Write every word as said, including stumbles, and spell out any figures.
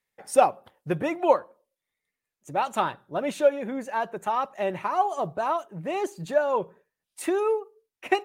So the big board, it's about time. Let me show you who's at the top. And how about this, Joe? Two